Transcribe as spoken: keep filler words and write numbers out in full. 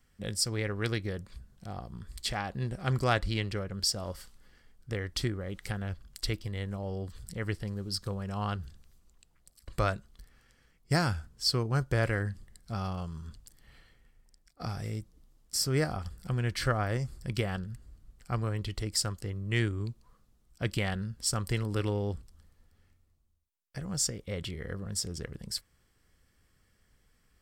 And so we had a really good um, chat, and I'm glad he enjoyed himself there too, right? Kind of taking in all, everything that was going on. But yeah, so it went better. Um, I, so yeah, I'm going to try again. I'm going to take something new again, something a little, I don't want to say edgier. Everyone says everything's